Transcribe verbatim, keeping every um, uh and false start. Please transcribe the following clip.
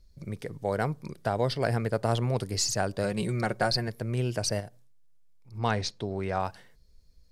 mikä voidaan, tämä voisi olla ihan mitä tahansa muutakin sisältöä, niin ymmärtää sen, että miltä se maistuu ja